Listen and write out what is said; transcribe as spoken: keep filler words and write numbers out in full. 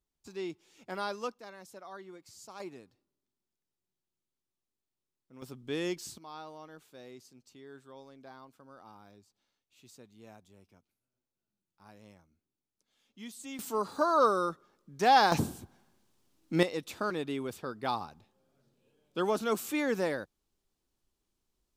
And I looked at her and I said, "Are you excited?" And with a big smile on her face and tears rolling down from her eyes, she said, "Yeah, Jacob, I am." You see, for her, death meant eternity with her God. There was no fear there.